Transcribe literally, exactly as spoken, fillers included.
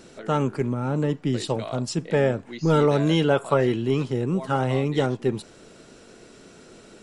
ตั้งขึ้นมาในปีสองพันสิบแปดเมื่อลอนนี่และข่อยลิงเห็นท่าแฮงอย่างเต็ม